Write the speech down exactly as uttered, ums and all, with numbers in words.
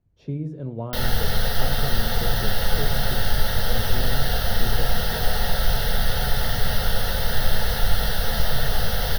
Cheese and wine were complemented with fish and beans and vegetables.